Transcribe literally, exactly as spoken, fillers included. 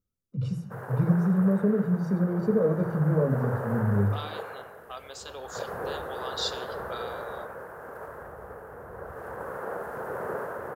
İki, birinci sezondan sonra ikinci sezona geçse de arada filmi vardı diye hatırlıyorum. Aynen. Abi mesela o filmde olan şey